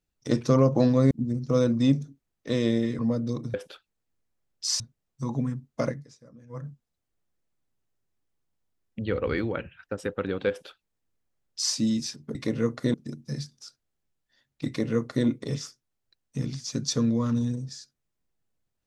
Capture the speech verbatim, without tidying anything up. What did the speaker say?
Esto lo pongo dentro del div, eh, format do- Esto. document para que sea mejor. Yo lo veo igual, hasta se perdió texto. Sí, sí, porque creo que el test, que creo que el, el, el section one es